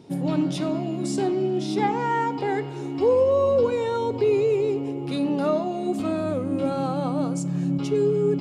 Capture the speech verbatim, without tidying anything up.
One chosen shepherd who will be king over us.